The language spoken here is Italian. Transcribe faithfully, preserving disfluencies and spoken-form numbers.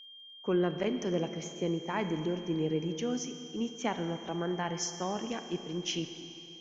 Con l'avvento della cristianità e degli ordini religiosi iniziarono a tramandare storia e principi